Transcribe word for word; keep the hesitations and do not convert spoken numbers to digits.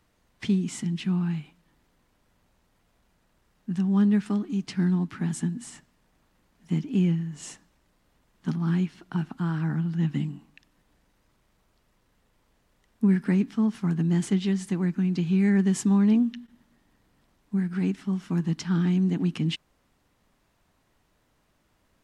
peace and joy, the wonderful eternal presence that is the life of our living. We're grateful for the messages that we're going to hear this morning. We're grateful for the time that we can share.